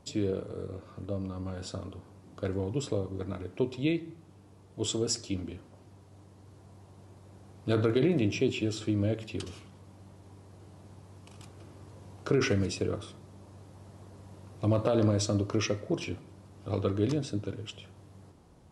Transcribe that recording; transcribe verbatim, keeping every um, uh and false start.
Ție, doamna Maia Sandu, care v-au dus la guvernare, tot ei o să vă schimbe. Iar Drăgălin din ce ce e să fie mai activ. Crâșa e mai serioasă. La Matalia Maia Sandu crâșa curge, al Drăgălin se întărește.